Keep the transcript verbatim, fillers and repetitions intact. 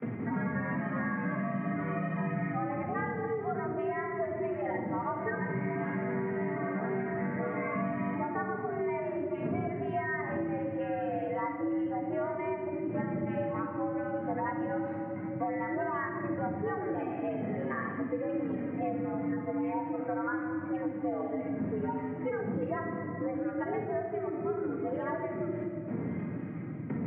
Con la nueva situación de la epidemia en las comunidades autónomas que nos cuida. Pero que ya, nuestros talentos hemos